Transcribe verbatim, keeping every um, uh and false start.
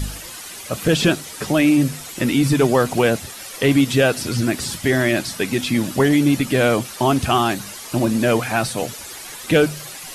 Efficient, clean, and easy to work with, A B Jets is an experience that gets you where you need to go on time and with no hassle. Go